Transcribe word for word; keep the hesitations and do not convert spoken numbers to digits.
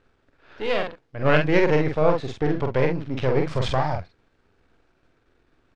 Det er det. Men hvordan virker det i forhold til spil på banen? Vi kan jo ikke forsvare.